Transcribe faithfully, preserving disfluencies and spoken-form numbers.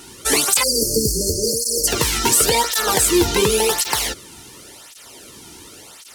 Свет,